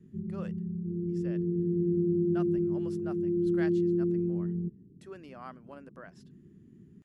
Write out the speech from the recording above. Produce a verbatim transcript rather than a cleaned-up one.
Good, he said. Nothing, almost nothing. Scratches, nothing more. Two in the arm and one in the breast.